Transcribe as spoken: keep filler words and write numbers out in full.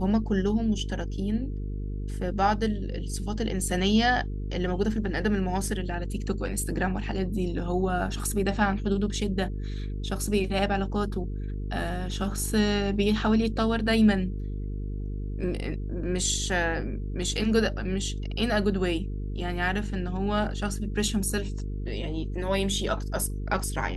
هما كلهم مشتركين في بعض ال- الصفات الإنسانية اللي موجودة في البني آدم المعاصر اللي على تيك توك وإنستجرام والحاجات دي، اللي هو شخص بيدافع عن حدوده بشدة، شخص بيراقب علاقاته، آه شخص بيحاول يتطور دايما، م- مش مش in good مش in a good way، يعني عارف ان هو شخص بيبريش himself، يعني ان هو يمشي أك- أس- أسرع يعني.